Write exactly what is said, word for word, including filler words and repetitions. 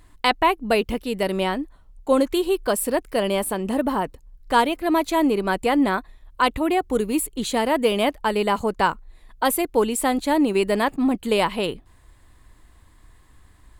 APEC बैठकीदरम्यान कोणतीही कसरत करण्यासंदर्भात कार्यक्रमाच्या निर्मात्यांना आठवड्यापूर्वीच इशारा देण्यात आलेला होता, असे पोलिसांच्या निवेदनात म्हटले आहे.